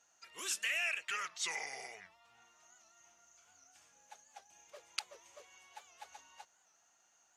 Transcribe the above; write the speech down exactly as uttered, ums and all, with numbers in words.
Who's there? Get some!